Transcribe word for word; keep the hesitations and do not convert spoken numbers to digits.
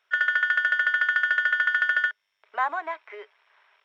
まもなく